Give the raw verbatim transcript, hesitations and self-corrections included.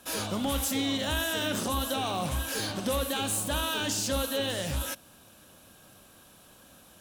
مطیع خدا دو دستش شده